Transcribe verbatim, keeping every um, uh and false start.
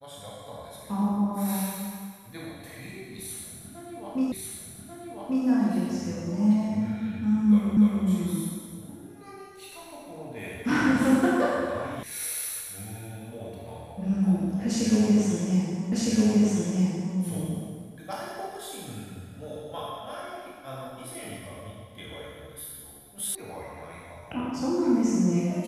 話だったんですけど、ああ。でもテレビそんなにはみそんなには見ないですよね。ううん、だろだろうし、ん。そんなに来たところでない、うーん、思うとうな、なんん、か不思議ですね。不思議ですね。うん。そう。で、外国人も、まあ、前より、あの、以前よりかは見てはいるんですけど、してはいないかな。あ、そうなんですね。